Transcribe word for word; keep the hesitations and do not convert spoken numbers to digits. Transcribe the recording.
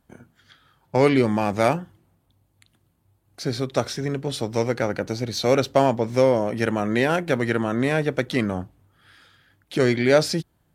όλη η ομάδα. Ξέρεις ότι το ταξίδι είναι πόσο, δώδεκα με δεκατέσσερις ώρες. Πάμε από εδώ Γερμανία και από Γερμανία για Πεκίνο. Και ο Ηλίας